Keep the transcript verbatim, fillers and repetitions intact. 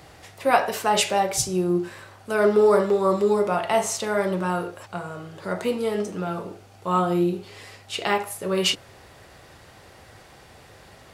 Throughout the flashbacks you learn more and more and more about Esther and about um, her opinions and about why she acts the way she